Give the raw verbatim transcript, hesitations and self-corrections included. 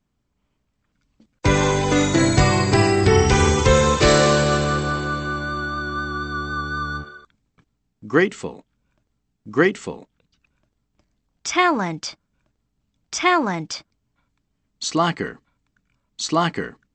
Grateful, grateful. Talent, talent. Slacker, slacker.